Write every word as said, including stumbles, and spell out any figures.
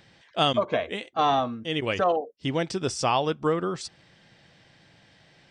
Um, okay. Um, anyway, so he went to the solid rotors.